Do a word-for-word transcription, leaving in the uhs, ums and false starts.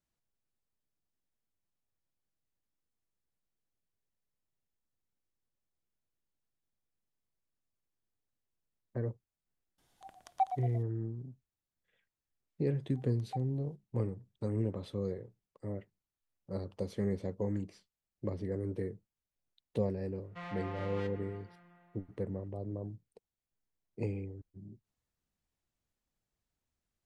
Claro. Em, y ahora estoy pensando, bueno, a mí me pasó de, a ver, adaptaciones a cómics, básicamente toda la de los Vengadores, Superman, Batman. em,